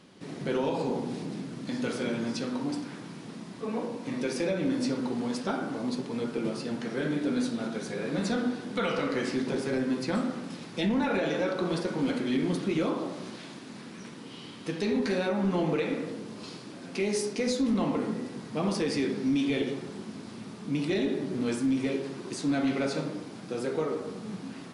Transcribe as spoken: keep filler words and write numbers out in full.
Pero ojo, en tercera dimensión como esta. ¿Cómo? En tercera dimensión como esta, vamos a ponértelo así, aunque realmente no es una tercera dimensión, pero tengo que decir tercera dimensión. En una realidad como esta, como la que vivimos tú y yo, te tengo que dar un nombre. ¿Qué es, qué es un nombre? Vamos a decir Miguel. Miguel no es Miguel, es una vibración. ¿Estás de acuerdo?